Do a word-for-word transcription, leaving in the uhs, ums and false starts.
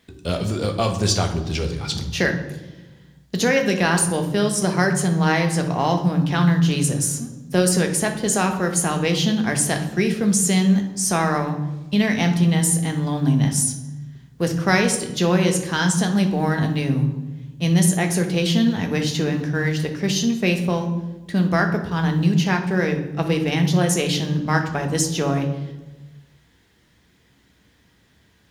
of, of this document, the Joy of the Gospel. Sure. The joy of the gospel fills the hearts and lives of all who encounter Jesus. Those who accept his offer of salvation are set free from sin, sorrow, inner emptiness, and loneliness. With Christ, joy is constantly born anew. In this exhortation, I wish to encourage the Christian faithful to embark upon a new chapter of evangelization marked by this joy.